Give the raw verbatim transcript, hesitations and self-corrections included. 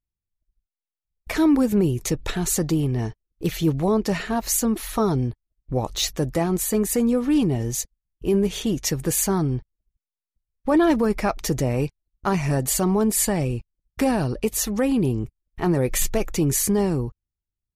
Come with me to Pasadena if you want to have some fun. Watch the dancing senoritas in the heat of the sun. When I woke up today, I heard someone say, "Girl, it's raining, and they're expecting snow."